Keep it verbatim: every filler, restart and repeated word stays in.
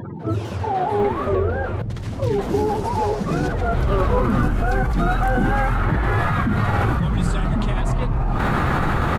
Want me to sign the casket?